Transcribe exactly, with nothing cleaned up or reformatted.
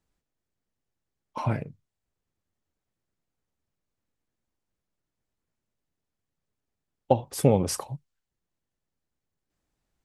はい。あ、そうなんですか？